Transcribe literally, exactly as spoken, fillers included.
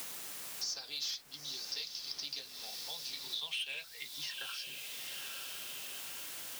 Sa riche bibliothèque est également vendue aux enchères et dispersée.